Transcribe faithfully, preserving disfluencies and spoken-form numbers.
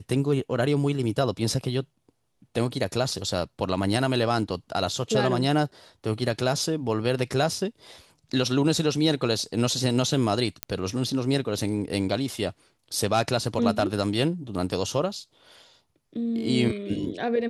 tengo horario muy limitado. Piensa que yo tengo que ir a clase, o sea, por la mañana me levanto a las ocho de la Claro. mañana, tengo que ir a clase, volver de clase. Los lunes y los miércoles, no sé, si- no sé en Madrid, pero los lunes y los miércoles en, en Galicia se va a clase por la Ujú. tarde también, durante dos horas. Y, mm, Mm, a ver, en